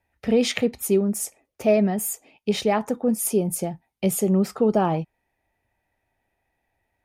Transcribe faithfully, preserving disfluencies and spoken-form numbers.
Prescripziuns, temas e schliata cunscienzia essan nus curdai.